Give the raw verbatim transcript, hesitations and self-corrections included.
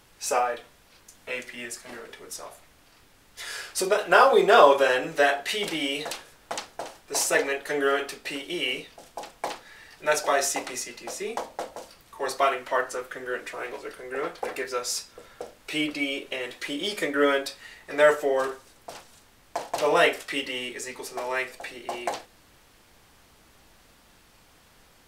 side, A P is congruent to itself. So that now we know then that P D, the segment congruent to P E, and that's by C P C T C. Corresponding parts of congruent triangles are congruent. That gives us P D and P E congruent, and therefore the length P D is equal to the length P E